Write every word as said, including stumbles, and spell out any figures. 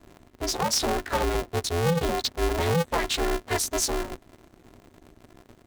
is also a common intermediate in the manufacture of pesticides.